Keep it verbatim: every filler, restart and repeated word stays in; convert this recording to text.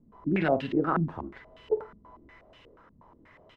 Wie lautet Ihre Antwort?